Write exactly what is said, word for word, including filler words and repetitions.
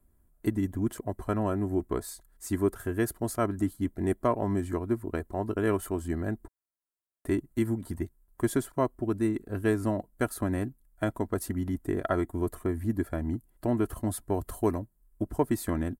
et des doutes en prenant un nouveau poste. Si votre responsable d'équipe n'est pas en mesure de vous répondre, les ressources humaines pourront et vous guider. Que ce soit pour des raisons personnelles, incompatibilité avec votre vie de famille, temps de transport trop long ou professionnel,